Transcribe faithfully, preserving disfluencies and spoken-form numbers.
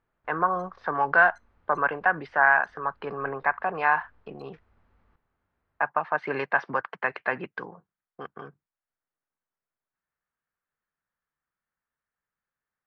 emang semoga pemerintah bisa semakin meningkatkan ya ini apa fasilitas buat kita-kita gitu. Mhm.